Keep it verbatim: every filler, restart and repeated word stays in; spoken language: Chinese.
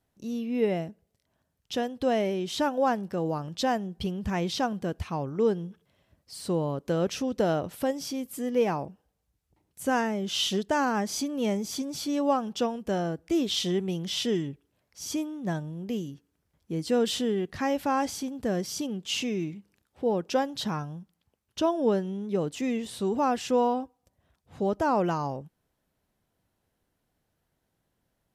一月，针对上万个网站平台上的讨论所得出的分析资料，在十大新年新希望中的第十名是新能力，也就是开发新的兴趣或专长。中文有句俗话说，活到老。